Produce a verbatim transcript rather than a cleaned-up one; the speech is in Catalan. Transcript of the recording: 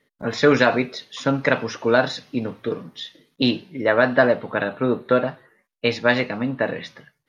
Els seus hàbits són crepusculars i nocturns i, llevat de l'època reproductora, és bàsicament terrestre.